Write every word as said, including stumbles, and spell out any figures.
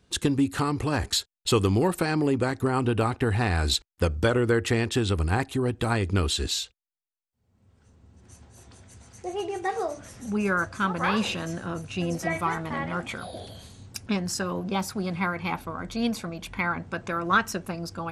can be complex, so the more family background a doctor has, the better their chances of an accurate diagnosis. Look at your bubbles. We are a combination of genes, environment, and nurture. And so, yes, we inherit half of our genes from each parent, but there are lots of things going